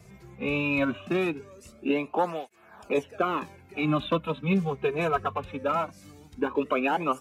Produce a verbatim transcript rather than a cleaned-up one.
en el ser y en cómo está en nosotros mismos tener la capacidad de acompañarnos